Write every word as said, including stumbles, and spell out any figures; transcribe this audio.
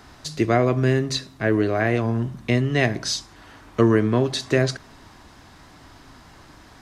development, I rely on N X, a remote desktop